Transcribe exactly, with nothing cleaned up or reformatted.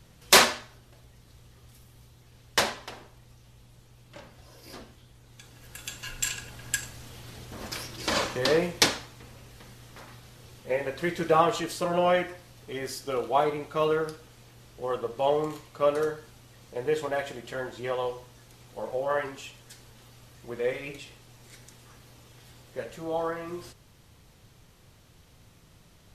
Okay. And the three two downshift solenoid is the white in color or the bone color, and this one actually turns yellow or orange with age. Got two O-rings.